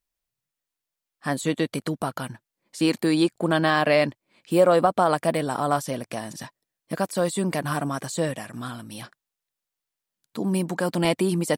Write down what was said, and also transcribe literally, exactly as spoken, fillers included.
Hän sytytti tupakan, siirtyi ikkunan ääreen, hieroi vapaalla kädellä alaselkäänsä ja katsoi synkän harmaata Södermalmia. Tummiin pukeutuneet ihmiset